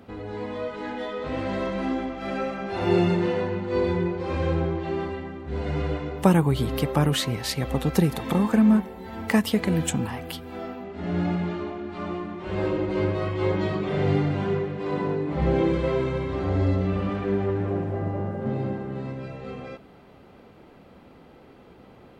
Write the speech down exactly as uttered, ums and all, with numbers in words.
Παραγωγή και παρουσίαση από το τρίτο πρόγραμμα, Κάτια Καλετσονάκη.